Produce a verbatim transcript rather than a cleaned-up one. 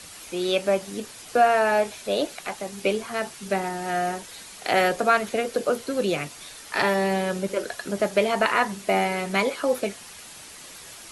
بجيب آه، الفراخ اتبلها ب آه، طبعا الفراخ بتبقى صدور يعني. آه، متب- متبلها بقى بملح وفلفل